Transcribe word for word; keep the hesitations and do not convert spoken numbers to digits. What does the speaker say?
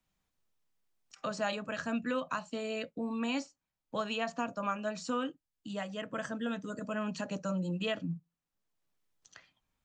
O sea, yo, por ejemplo, hace un mes podía estar tomando el sol y ayer, por ejemplo, me tuve que poner un chaquetón de invierno.